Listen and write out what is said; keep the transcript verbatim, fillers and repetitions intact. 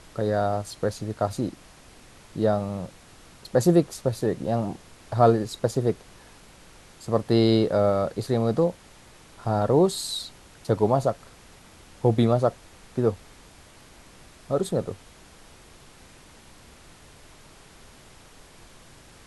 kayak spesifikasi yang spesifik spesifik yang hal spesifik seperti uh, istrimu itu harus jago masak, hobi masak gitu, harus nggak tuh?